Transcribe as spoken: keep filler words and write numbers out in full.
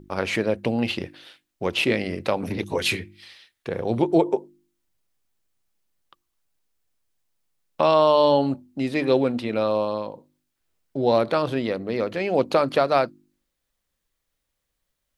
还学的东西，我建议到美国去。对，我不我嗯，你这个问题呢，我当时也没有，就因为我到加拿大